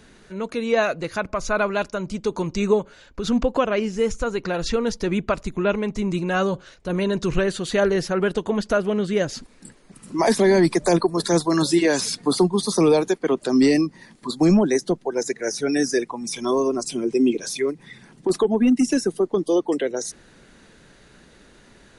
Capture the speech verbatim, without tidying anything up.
No quería dejar pasar a hablar tantito contigo, pues un poco a raíz de estas declaraciones. Te vi particularmente indignado también en tus redes sociales. Alberto, ¿cómo estás? Buenos días. Maestra Gaby, ¿qué tal? ¿Cómo estás? Buenos días. Pues un gusto saludarte, pero también pues muy molesto por las declaraciones del Comisionado Nacional de Migración. Pues como bien dices, se fue con todo contra las